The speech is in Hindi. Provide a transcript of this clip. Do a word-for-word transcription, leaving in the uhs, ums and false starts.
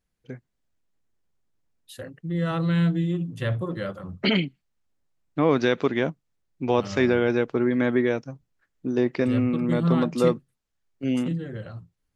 रिसेंटली यार मैं अभी जयपुर गया था। ओ जयपुर गया। बहुत सही जगह हाँ। है जयपुर भी, मैं भी गया था। लेकिन जयपुर भी मैं तो हाँ, अच्छी मतलब। अच्छी हम्म। जगह है।